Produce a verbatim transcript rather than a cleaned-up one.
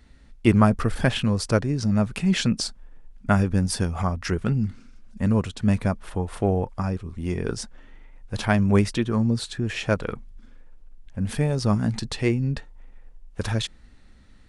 In my professional studies and avocations, I have been so hard-driven, in order to make up for four idle years, that time wasted almost to a shadow, and fears are entertained that I